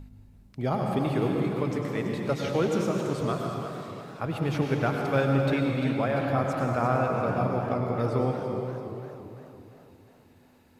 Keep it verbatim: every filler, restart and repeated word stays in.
Ja, finde ich irgendwie konsequent, dass Scholz es am Schluss macht. Habe ich mir schon gedacht, weil mit Themen wie Wirecard-Skandal oder Warburg Bank oder so